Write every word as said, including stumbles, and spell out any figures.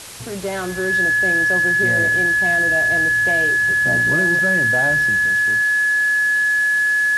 down version of things over here yeah. in Canada and the States. It's like, what are we saying? Bias and